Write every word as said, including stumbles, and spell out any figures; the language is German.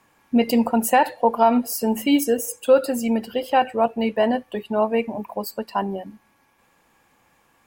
Mit dem Konzertprogramm "Synthesis" tourte sie mit Richard Rodney Bennett durch Norwegen und Großbritannien.